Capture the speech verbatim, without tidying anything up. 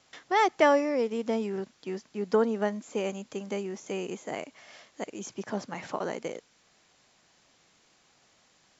when I tell you already then you you you don't even say anything then you say it's like like it's because my fault like that